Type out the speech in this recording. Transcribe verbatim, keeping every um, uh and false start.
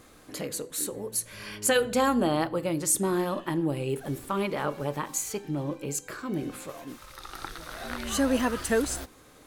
It takes all sorts. So down there, we're going to smile and wave and find out where that signal is coming from. Shall we have a toast?